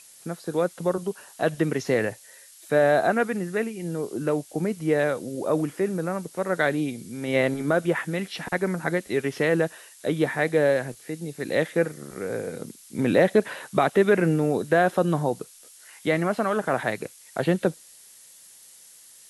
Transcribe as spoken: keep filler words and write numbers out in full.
في نفس الوقت برضه قدّم رسالة. فأنا بالنسبة لي إنه لو كوميديا و أو الفيلم اللي أنا باتفرّج عليه م يعني ما بيحملش حاجة من الحاجات الرسالة، أي حاجة هتفيدني في الآخر آه، من الآخر، باعتبر إنه ده فَن هابط. يعني مثلًا أقول لك على حاجة، عشان أنت